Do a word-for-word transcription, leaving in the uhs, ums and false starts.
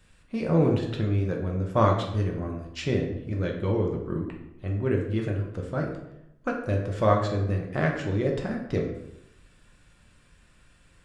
He owned to me that when the fox bit him on the chin, he let go of the brute, and would have given up the fight, but that the fox had then actually attacked him.